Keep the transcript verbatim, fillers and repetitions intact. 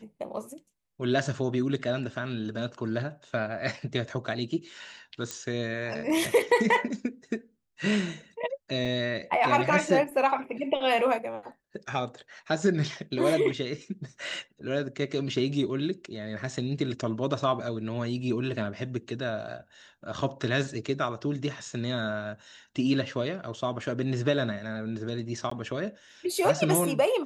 فاهم قصدي؟ وللاسف هو بيقول الكلام ده فعلا للبنات كلها، فانت مضحوك عليكي. بس آه، آه، اي يعني حركه حاسس. وحشه أوي بصراحه، محتاجين تغيروها يا جماعه. حاضر. حاسس ان الولد مش هي... الولد كده كده مش هيجي يقول لك، يعني حاسس ان انت اللي طالباه ده صعب قوي ان هو يجي يقول لك انا بحبك كده خبط لزق كده على طول. دي حاسس ان هي تقيله شويه او صعبه شويه بالنسبه لي انا، يعني انا بالنسبه لي دي صعبه شويه. مش يقول فحاسس ان لي بس هو يبين